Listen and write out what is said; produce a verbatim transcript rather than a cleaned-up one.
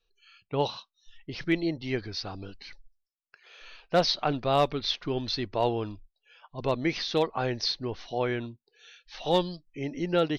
Doch ich bin in dir gesammelt. Lass an Babels Turm sie bauen, aber mich soll eins nur freuen, fromm in innerlicher